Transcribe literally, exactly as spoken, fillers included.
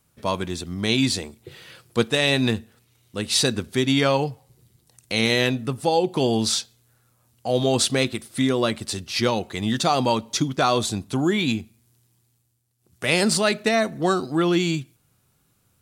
of it is amazing. But then, like you said, the video and the vocals almost make it feel like it's a joke. And you're talking about two thousand three. Bands like that weren't really